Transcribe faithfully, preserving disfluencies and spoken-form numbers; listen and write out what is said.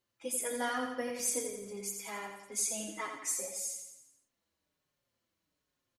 This allowed both cylinders to have the same axis.